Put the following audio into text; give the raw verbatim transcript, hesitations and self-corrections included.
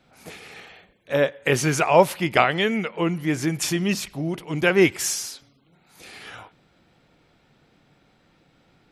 Äh, es ist aufgegangen und wir sind ziemlich gut unterwegs.